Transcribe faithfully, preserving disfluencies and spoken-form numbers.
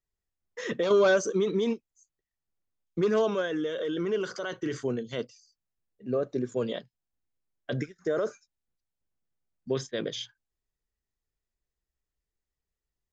ايه هو يص... مين مين مين هو م- اللي مين اللي اخترع التليفون الهاتف، اللي هو التليفون يعني؟ اديك اختيارات. بص يا باشا،